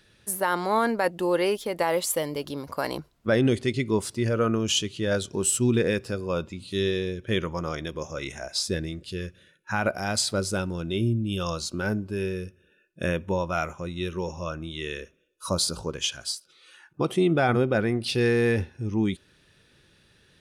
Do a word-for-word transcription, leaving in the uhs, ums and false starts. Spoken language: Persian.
زمان و دوره‌ای که درش زندگی میکنیم. و این نکته که گفتی هرانوش یکی از اصول اعتقادی که پیروان آیین بهایی هست، یعنی اینکه هر عصر و زمانه‌ای نیازمند باورهای روحانی خاص خودش هست. ما توی این برنامه برای اینکه روی